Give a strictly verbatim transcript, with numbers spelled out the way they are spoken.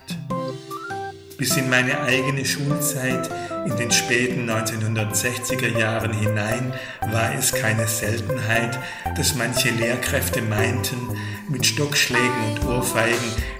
Bis in meine eigene Schulzeit in den späten neunzehnhundertsechziger Jahren hinein war es keine Seltenheit, dass manche Lehrkräfte meinten, mit Stockschlägen und Ohrfeigen